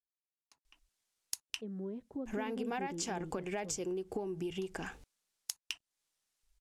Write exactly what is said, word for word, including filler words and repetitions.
Rangi marachar kod rateng' ni kuom birika.